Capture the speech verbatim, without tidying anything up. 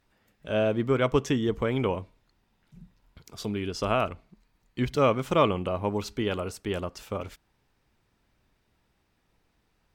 Eh, vi börjar på tio poäng då. Som lyder så här. Utöver Frölunda har vår spelare spelat för